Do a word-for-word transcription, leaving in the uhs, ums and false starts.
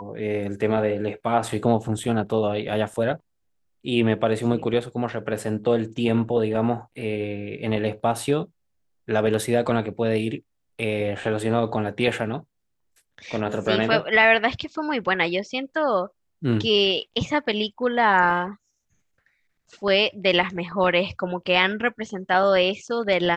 eh, el tema del espacio y cómo funciona todo ahí, allá afuera. Y me pareció muy Sí. curioso cómo representó el tiempo, digamos, eh, en el espacio, la velocidad con la que puede ir eh, relacionado con la Tierra, ¿no? Con nuestro Sí, fue, planeta. la verdad es que fue muy buena. Yo siento Mm, que esa película fue de las mejores, como que han representado eso de la